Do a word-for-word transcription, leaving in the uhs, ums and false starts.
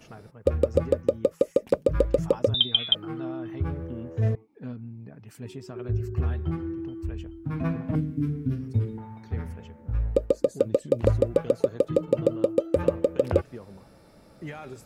Schneidebrett. Das sind ja die, die Fasern, die halt aneinander hängen. Mhm. Ähm, ja, die Fläche ist ja relativ klein, die Druckfläche. Also die Klebefläche. Das ist ja nicht, nicht so ganz so heftig aneinander verbändelt, wie auch immer. Ja, das